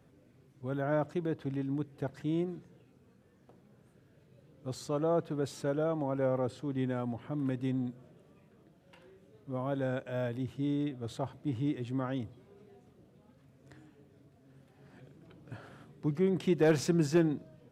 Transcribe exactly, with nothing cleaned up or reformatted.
والعاقبة للمتقين والصلاة والسلام على رسولنا محمد وعلى آله وصحbihi ecmaîn. Bugünkü dersimizin